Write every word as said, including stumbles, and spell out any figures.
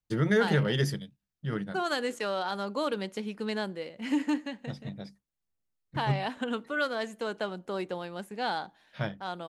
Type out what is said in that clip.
自分が良けれはい。ばいいですよね。料理なんて。そうなんですよ。あの、ゴールめっちゃ低めなんで。確かに確かに。はい。ほあの、プロの味とは多分遠いと思いますが、はい。あの、